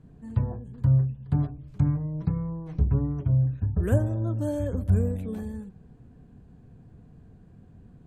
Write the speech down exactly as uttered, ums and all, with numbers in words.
Lullaby of Birdland.